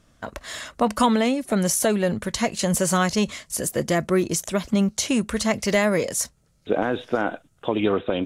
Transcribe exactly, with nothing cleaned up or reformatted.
Bob Comley from the Solent Protection Society says the debris is threatening two protected areas. As that polyurethane